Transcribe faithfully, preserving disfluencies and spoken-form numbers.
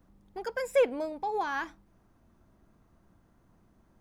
มันก็เป็นสิทธิ์มึงปะวะ